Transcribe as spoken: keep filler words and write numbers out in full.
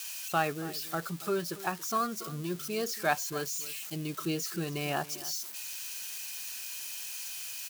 Fibers are composed of axons of nucleus gracilis and nucleus cuneatus.